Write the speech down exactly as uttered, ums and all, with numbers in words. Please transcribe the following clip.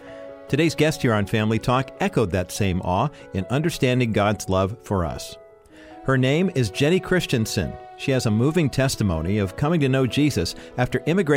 Today's guest here on Family Talk echoed that same awe in understanding God's love for us. Her name is Jenny Christensen. She has a moving testimony of coming to know Jesus after immigrating